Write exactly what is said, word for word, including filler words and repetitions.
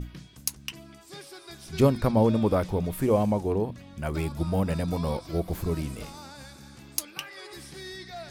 John Kamau nĩ mũthaki wa mũbira wa magũrũ na wĩ ngumo nene mũno gũkũ bũrũri-inĩ.